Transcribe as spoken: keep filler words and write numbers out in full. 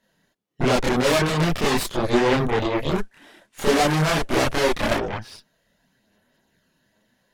La primera mina que estudió en Bolivia fue la mina de plata de Caraguas.